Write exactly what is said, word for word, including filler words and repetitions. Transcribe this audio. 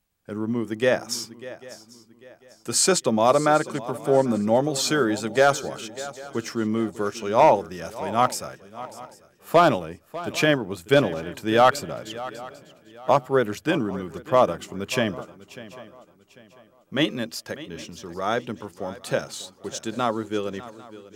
and remove the gas. The system automatically performed the normal series of gas washes, which removed virtually all of the ethylene oxide. Finally, the chamber was ventilated to the oxidizer. Operators then removed the products from the chamber. Maintenance technicians arrived and performed tests, which did not reveal any